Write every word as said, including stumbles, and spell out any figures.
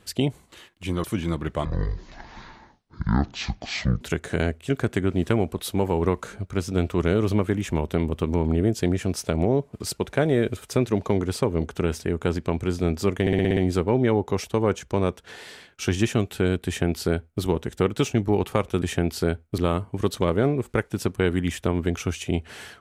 Dzień dobry, dzień dobry pan. Jacek kilka tygodni temu podsumował rok prezydentury. Rozmawialiśmy o tym, bo to było mniej więcej miesiąc temu. Spotkanie w Centrum Kongresowym, które z tej okazji pan prezydent zorganizował, miało kosztować ponad sześćdziesiąt tysięcy złotych. Teoretycznie było otwarte tysięcy dla wrocławian. W praktyce pojawili się tam w większości